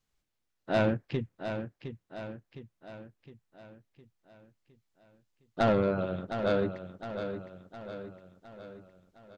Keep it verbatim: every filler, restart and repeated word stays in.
ờ khi ờ khi ờ khi ờ khi ờ khi ờ khi ờ ờ ờ ờ ờ ờ ờ